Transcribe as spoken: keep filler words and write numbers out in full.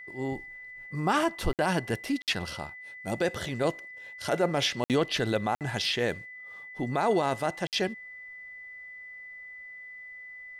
הוא מה התודעה הדתית שלך? מהרבה בחינות, אחד המשמעויות של למען השם, הוא מהו אהבת השם?